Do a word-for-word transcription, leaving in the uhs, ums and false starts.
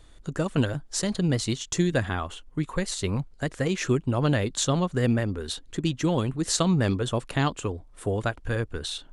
The governor sent a message to the House requesting that they should nominate some of their members to be joined with some members of council for that purpose.